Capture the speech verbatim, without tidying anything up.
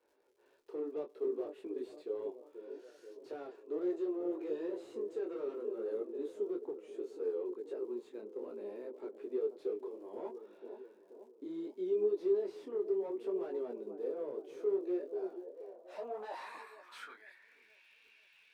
돌밥 돌밥 힘드시죠? 자, 노래 제목에 신자 들어가는 노래 여러분들이 수백 곡 주셨어요. 그 짧은 시간 동안에 박피디 어쩔 코너. 이 이무진의 신호등 엄청 많이 왔는데요. 추억의 아, 행운의 추억의